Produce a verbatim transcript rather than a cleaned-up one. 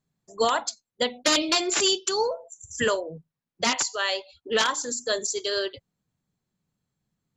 got the tendency to flow. That's why glass is considered